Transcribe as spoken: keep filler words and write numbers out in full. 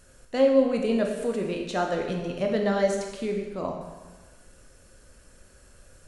They were within a foot of each other in the ebonized cubicle.